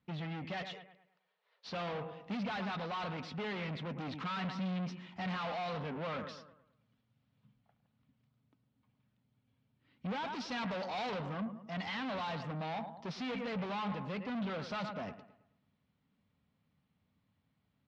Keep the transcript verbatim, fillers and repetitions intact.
These are you catch it. So these guys have a lot of experience with these crime scenes and how all of it works. You have to sample all of them and analyze them all to see if they belong to victims or a suspect.